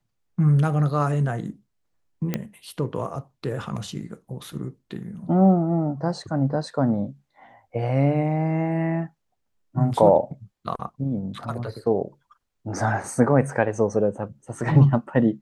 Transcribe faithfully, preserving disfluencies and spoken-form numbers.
うん、なかなか会えない、ね、人と会って話をするっていうの。うんうん、確かに確かに。ええなうん、んか、それあいいね、楽疲れたけど。しそう。さ、すごい疲れそう、それはさ、さすがにやっぱり。